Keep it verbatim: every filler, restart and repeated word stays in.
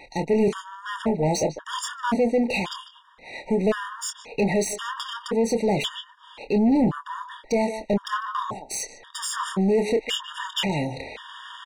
I believe there was a other than cat, who lay in her rivers of leisure, immune death and loss, a near-fit child,